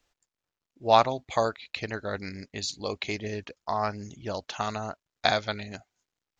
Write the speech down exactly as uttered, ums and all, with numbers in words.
Wattle Park Kindergarten is located on Yeltana Avenue.